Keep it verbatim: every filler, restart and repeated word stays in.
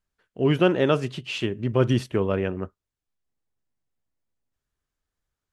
O yüzden en az iki kişi bir body istiyorlar yanına.